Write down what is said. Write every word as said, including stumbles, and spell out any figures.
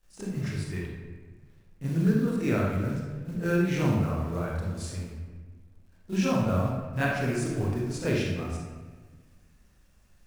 Still interested. In the middle of the argument, an early gendarme arrived on the scene. The gendarme naturally supported the station master.